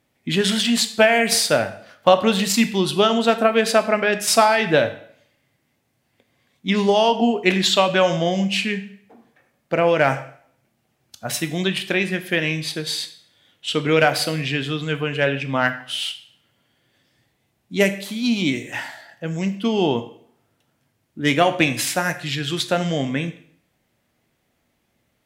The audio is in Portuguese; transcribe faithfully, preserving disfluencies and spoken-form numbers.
E Jesus dispersa, fala para os discípulos, vamos atravessar para Betsaida. E logo ele sobe ao monte para orar. A segunda de três referências sobre a oração de Jesus no Evangelho de Marcos. E aqui é muito legal pensar que Jesus está num momento